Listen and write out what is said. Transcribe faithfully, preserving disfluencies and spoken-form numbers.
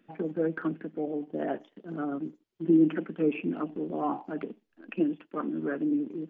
I feel very comfortable that um, the interpretation of the law by the Kansas Department of Revenue is